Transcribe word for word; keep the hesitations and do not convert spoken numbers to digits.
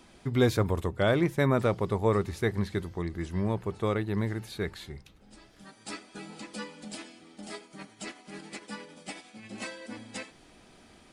Μπλε πορτοκάλι, θέματα από το χώρο της τέχνης και του πολιτισμού από τώρα και μέχρι τις έξι.